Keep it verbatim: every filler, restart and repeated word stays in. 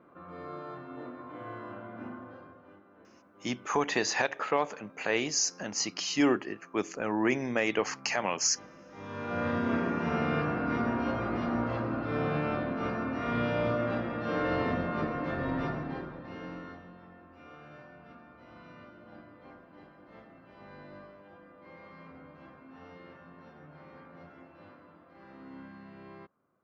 He put his headcloth in place and secured it with a ring made of camel's skin.